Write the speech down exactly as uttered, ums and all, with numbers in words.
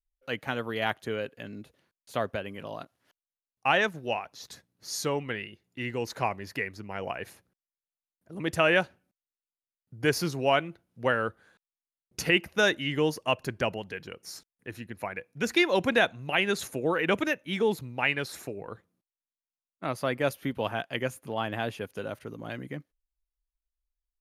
like kind of react to it and start betting it a lot. I have watched so many Eagles Commies games in my life. And let me tell you, this is one where take the Eagles up to double digits if you can find it. This game opened at minus four. It opened at Eagles minus four. Oh, so I guess people ha- I guess the line has shifted after the Miami game.